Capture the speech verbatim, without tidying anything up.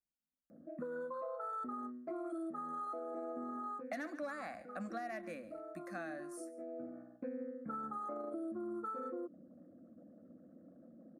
And I'm glad. I'm glad I did, because